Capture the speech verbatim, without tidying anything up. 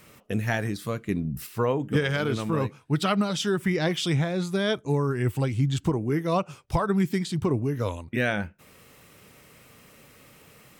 and had his fucking fro going. Yeah, had his fro, like, which I'm not sure if he actually has that or if like he just put a wig on. Part of me thinks he put a wig on. Yeah.